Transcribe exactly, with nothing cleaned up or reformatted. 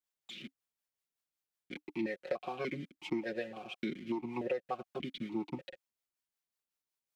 Eee, katılıyorum. Söylediğin gibi, işte, zorunlu bırakmadıkları için zaten